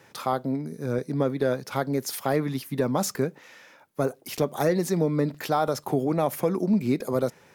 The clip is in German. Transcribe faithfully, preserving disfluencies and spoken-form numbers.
tragen äh, immer wieder, tragen jetzt freiwillig wieder Maske, weil ich glaube, allen ist im Moment klar, dass Corona voll umgeht, aber das